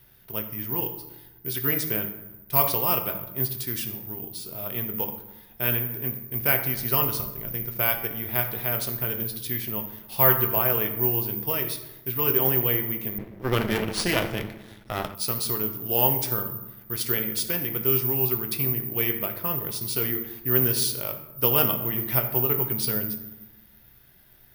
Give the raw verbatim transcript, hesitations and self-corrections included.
like these rules. Mister Greenspan talks a lot about institutional rules uh, in the book. And in, in, in fact, he's, he's onto something. I think the fact that you have to have some kind of institutional, hard-to-violate rules in place is really the only way we can, we're going to be able to see, I think, uh, some sort of long-term restraining of spending. But those rules are routinely waived by Congress. And so you're, you're in this uh, dilemma where you've got political concerns